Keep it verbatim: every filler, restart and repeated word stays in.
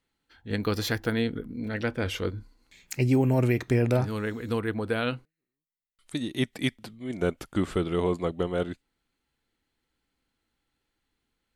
Ilyen gazdaságtani meglátásod? Egy jó norvég példa. Egy norvég, egy norvég modell. Figyelj, itt, itt mindent külföldről hoznak be, mert